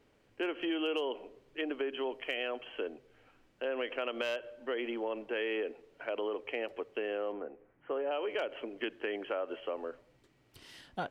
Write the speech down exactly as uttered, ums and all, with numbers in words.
did a few little individual camps, and then we kind of met Brady one day and had a little camp with them. And so, yeah, we got some good things out of the summer. Uh,